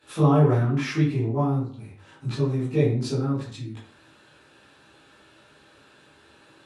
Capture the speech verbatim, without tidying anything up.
fly round shrieking wildly until they've gained some altitude.